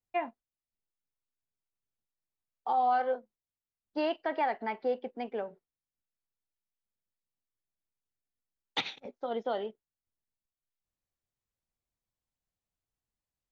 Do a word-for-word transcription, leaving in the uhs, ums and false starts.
है। और केक का क्या रखना है, केक कितने किलो? Sorry sorry.